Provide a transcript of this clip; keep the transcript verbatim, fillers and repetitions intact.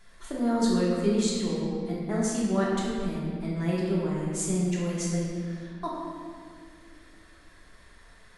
Half an hour's work finished it all, and Elsie wiped her pen and laid it away, saying joyously, "Oh,